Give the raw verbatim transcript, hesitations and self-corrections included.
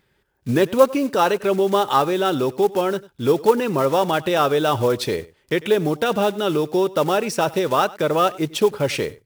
Networking કાર્યક્રમોમાં આવેલા લોકો પણ લોકોને મળવા માટે આવેલા હોય છે, એટલે મોટાભાગના લોકો તમારી સાથે વાત કરવા ઇચ્છુક હશે.